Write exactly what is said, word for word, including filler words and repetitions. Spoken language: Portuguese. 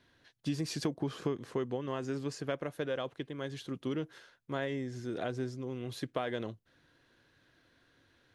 dizem se seu curso foi, foi bom ou não. Às vezes você vai pra federal porque tem mais estrutura, mas às vezes não, não se paga, não.